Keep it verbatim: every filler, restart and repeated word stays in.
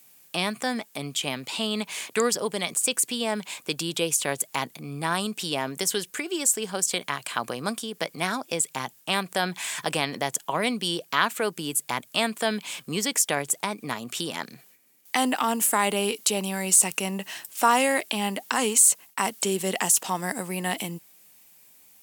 Anthem and Champagne. Doors open at six p.m. The D J starts at nine p.m. This was previously hosted at Cowboy Monkey, but now is at Anthem. Again, that's R and B Afro beats at Anthem. Music starts at nine p.m. And on Friday, January second, Fire and Ice at David S. Palmer Arena in